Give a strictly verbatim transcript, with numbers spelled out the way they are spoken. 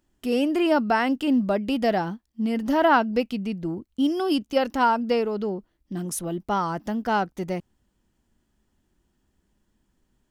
ಕೇಂದ್ರೀಯ ಬ್ಯಾಂಕಿನ್ ಬಡ್ಡಿದರ ನಿರ್ಧಾರ ಆಗ್ಬೇಕಿದ್ದಿದ್ದು ಇನ್ನೂ ಇತ್ಯರ್ಥ ಆಗ್ದೇ ಇರೋದು ನಂಗ್ ಸ್ವಲ್ಪ ಆತಂಕ ಆಗ್ತಿದೆ.